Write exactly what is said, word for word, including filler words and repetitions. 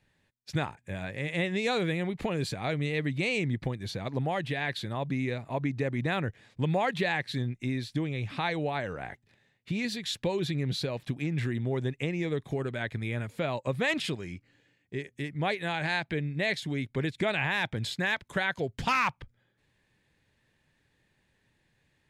It's not. Uh, and, and the other thing, and we pointed this out, I mean, every game you point this out, Lamar Jackson, I'll be uh, I'll be Debbie Downer. Lamar Jackson is doing a high wire act. He is exposing himself to injury more than any other quarterback in the N F L. Eventually, it, it might not happen next week, but it's going to happen. Snap, crackle, pop.